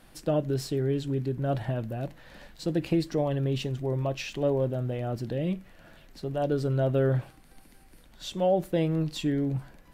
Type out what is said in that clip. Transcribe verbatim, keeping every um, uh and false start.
start this series, we did not have that. So the case draw animations were much slower than they are today. So that is another small thing to